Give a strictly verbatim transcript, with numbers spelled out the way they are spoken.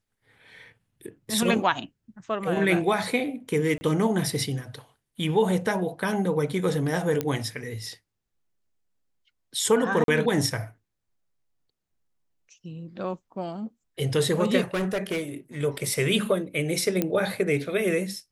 Es Son, un lenguaje, una forma es de un hablar. lenguaje que detonó un asesinato. Y vos estás buscando cualquier cosa, me das vergüenza, le dice. Solo por Ay, vergüenza. qué loco. Entonces vos te das Oye, cuenta que lo que se dijo en, en ese lenguaje de redes